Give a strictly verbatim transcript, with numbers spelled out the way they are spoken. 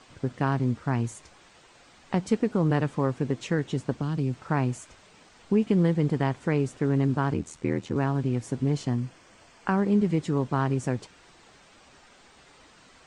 with God in Christ. A typical metaphor for the church is the body of Christ. We can live into that phrase through an embodied spirituality of submission. Our individual bodies are t-